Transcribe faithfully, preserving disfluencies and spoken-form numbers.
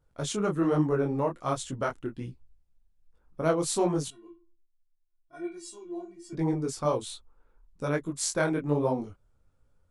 I should have remembered and not asked you back to tea. But I was so miserable. And it is so lonely sitting in this house that I could stand it no longer.